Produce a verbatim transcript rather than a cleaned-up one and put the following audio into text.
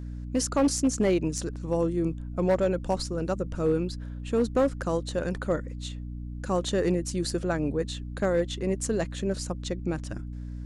Miss Constance Naden's little volume, A Modern Apostle and Other Poems, shows both culture and courage. Culture in its use of language, courage in its selection of subject matter.